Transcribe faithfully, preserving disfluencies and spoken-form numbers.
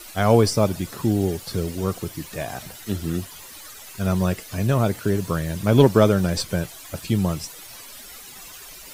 I always thought it'd be cool to work with your dad. Mm-hmm. And I'm like, I know how to create a brand. My little brother and I spent a few months